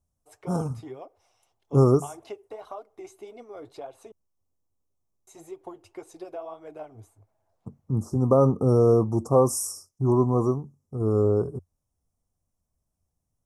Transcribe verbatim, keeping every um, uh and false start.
kapatıyor. Evet. Ankette halk desteğini mi ölçersin? Sizi politikasıyla devam eder misin? Şimdi ben e, bu tarz yorumların e,